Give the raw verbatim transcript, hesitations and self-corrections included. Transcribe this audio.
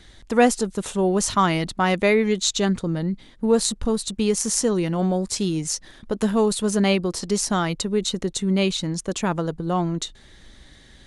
The rest of the floor was hired by a very rich gentleman who was supposed to be a Sicilian or Maltese, but the host was unable to decide to which of the two nations the traveller belonged.